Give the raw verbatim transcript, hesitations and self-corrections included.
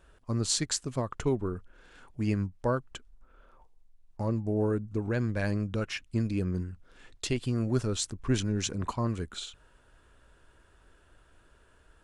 On the sixth of October, we embarked on board the Rembang Dutch Indiaman, taking with us the prisoners and convicts.